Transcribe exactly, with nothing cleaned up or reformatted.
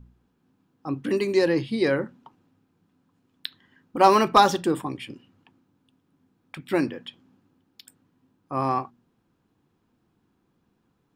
I'm printing the array here, but I want to pass it to a function to print it. Uh,